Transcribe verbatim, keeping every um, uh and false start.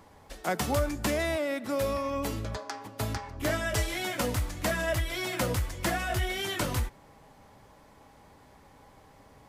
At contigo. Querido, querido, querido.